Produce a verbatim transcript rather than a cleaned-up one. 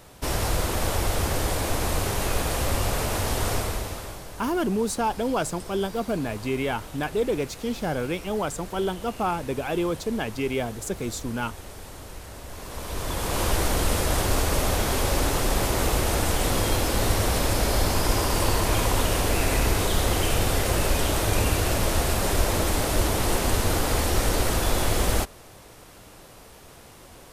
Ahmad Musa ɗan wasan ƙwallon ƙafar Najeriya na ɗaya daga cikin shahararrun 'yan wasan ƙwallon ƙafa daga arewacin Najeriya da suka yi suna.